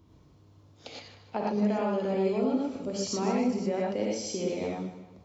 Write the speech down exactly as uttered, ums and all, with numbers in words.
адмиралы районов восьмая девятая серия